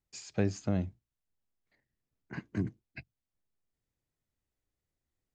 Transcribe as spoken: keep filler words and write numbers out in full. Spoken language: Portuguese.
esses países também.